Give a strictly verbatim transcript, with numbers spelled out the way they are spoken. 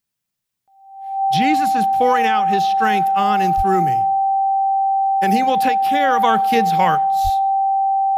Jesus is pouring out his strength on and through me, and he will take care of our kids' hearts.